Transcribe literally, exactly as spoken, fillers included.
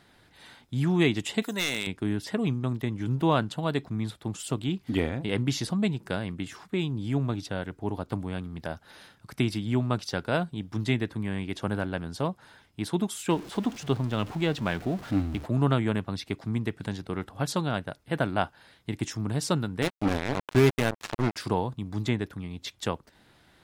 이후에 이제 최근에 그 새로 임명된 윤도한 청와대 국민소통수석이 예. 엠비씨 선배니까 엠비씨 후배인 이용마 기자를 보러 갔던 모양입니다. 그때 이제 이용마 기자가 이 문재인 대통령에게 전해달라면서 이 소득주도, 소득주도 성장을 포기하지 말고 음. 이 공론화위원회 방식의 국민대표단 제도를 더 활성화해달라 이렇게 주문을 했었는데 네. 그에 대한 답을 주러 이 문재인 대통령이 직접